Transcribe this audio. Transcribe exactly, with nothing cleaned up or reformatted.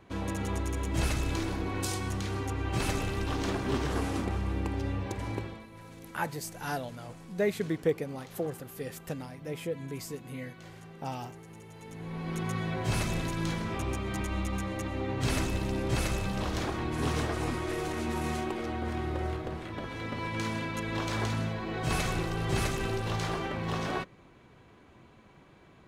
I just, I don't know. They should be picking like fourth or fifth tonight. They shouldn't be sitting here. Uh,